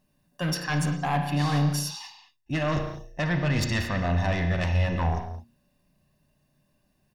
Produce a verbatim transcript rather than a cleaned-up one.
those kinds of bad feelings. You know, everybody's different on how you're going to handle